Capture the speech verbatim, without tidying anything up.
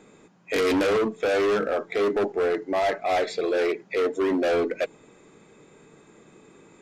A node failure or cable break might isolate every node.